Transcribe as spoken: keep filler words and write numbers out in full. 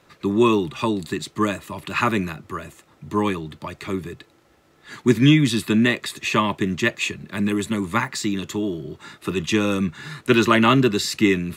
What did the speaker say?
The world holds its breath after having that breath broiled by COVID. With news as the next sharp injection, and there is no vaccine at all for the germ that has lain under the skin